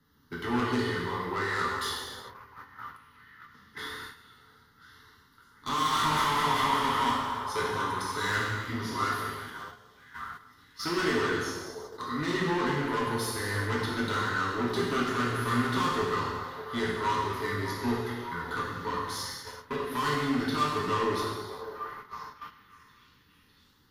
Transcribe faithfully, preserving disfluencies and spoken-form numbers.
The door hit him on the way out. Ah, said Uncle Stan. He was laughing. So anyways, Mabel and Uncle Stan went to the diner where Dipper tried to find the Taco Bell. He had brought with him his book and a couple bucks. But finding the Taco Bell was